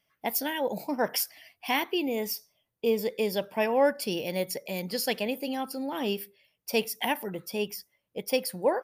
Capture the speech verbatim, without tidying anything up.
That's not how it works. Happiness is is a priority, and it's and just like anything else in life, takes effort, it takes it takes work